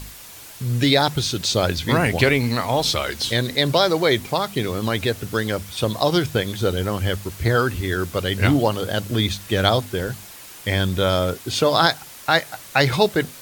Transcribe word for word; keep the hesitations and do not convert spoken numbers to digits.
the opposite side's viewpoint. Right, getting all sides. And and by the way, talking to him, I get to bring up some other things that I don't have prepared here, but I do yeah. want to at least get out there. And uh, so I, I I hope it